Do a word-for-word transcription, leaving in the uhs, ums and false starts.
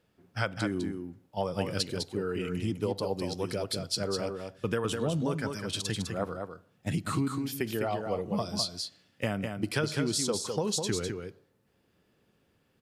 had to do all that, like all S Q L, like S Q L querying. querying. He built all these lookups, et cetera. But there was, there was one lookup that was just taking forever, forever. and he couldn't, couldn't figure out what it was. And, and because, because he was, he was so close, close to it, to it